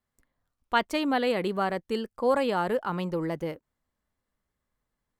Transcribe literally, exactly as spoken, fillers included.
பச்சைமலை அடிவாரத்தில் கோரையாறு அமைந்துள்ளது.